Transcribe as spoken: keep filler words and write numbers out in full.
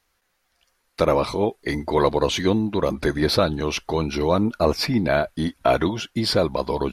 Trabajó en colaboración durante diez años con Joan Alsina y Arús y Salvador